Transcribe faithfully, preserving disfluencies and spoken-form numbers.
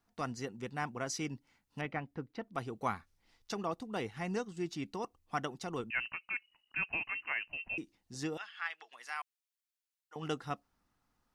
toàn diện Việt Nam-Brazil ngày càng thực chất và hiệu quả, trong đó thúc đẩy hai nước duy trì tốt hoạt động trao đổi giữa hai bộ ngoại giao, động lực hợp